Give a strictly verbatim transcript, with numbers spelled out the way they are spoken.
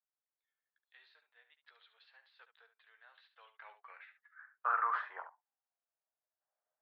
És endèmic dels vessants septentrionals del Caucas, a Rússia.